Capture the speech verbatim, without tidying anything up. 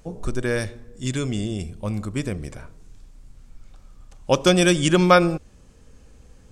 그들의 이름이 언급이 됩니다. 어떤 일은 이름만